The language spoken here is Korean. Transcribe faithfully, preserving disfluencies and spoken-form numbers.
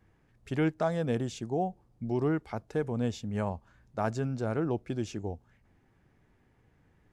비를 땅에 내리시고 물을 밭에 보내시며 낮은 자를 높이 드시고